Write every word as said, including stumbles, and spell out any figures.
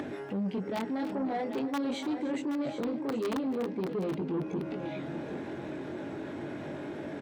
उनकी प्रार्थना को मानते हुए श्री कृष्ण ने उनको यही मूर्ति भेंट की थी।